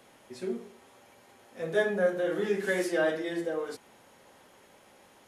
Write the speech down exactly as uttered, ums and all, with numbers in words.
And then the, the really crazy ideas that was